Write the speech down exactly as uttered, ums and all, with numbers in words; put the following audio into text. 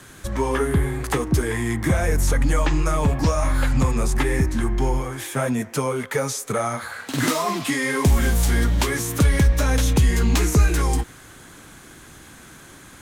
Бой, кто-то играет с огнем на углах, но нас греет любовь, а не только страх. Громкие улицы, быстрые тачки, мы за любовь.